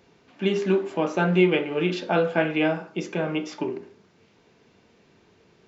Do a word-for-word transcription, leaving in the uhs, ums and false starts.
Please Look For Sunday when YOU REACH Al Khairiah Islamic School